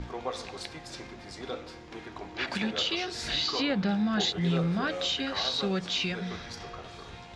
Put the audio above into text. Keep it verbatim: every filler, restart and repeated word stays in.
Включи все домашние матчи Сочи.